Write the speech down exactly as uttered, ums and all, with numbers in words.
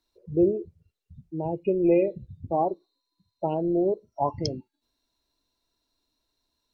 Bill McKinlay Park, Panmure, Auckland.